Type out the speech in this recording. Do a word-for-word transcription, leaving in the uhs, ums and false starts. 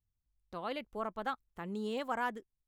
Toilet போறப்ப தான் தண்ணியே வராது.